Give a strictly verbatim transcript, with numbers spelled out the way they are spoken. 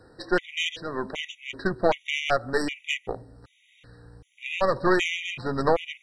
of approximately two point five million people. One of three in the North